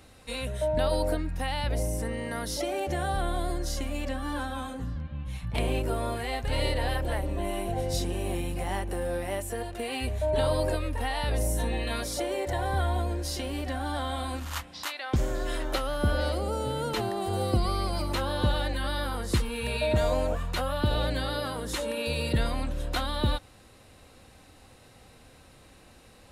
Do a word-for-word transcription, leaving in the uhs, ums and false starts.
No comparison, no, she don't, she don't. Ain't gon' whip it up like me. She ain't got the recipe. No comparison, no, she don't, she don't. She don't. Oh, oh no, she don't. Oh no, she don't. Oh.